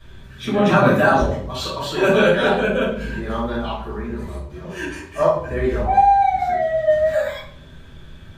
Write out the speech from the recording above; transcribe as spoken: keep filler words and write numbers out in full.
She wants have a dazzle. I'll, I'll show you. You know, I'm an ocarina. Oh, there you go.